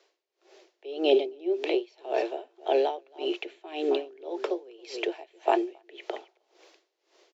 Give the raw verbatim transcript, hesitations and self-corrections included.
Being in a new place, however, allowed me to find new local ways to have fun with people.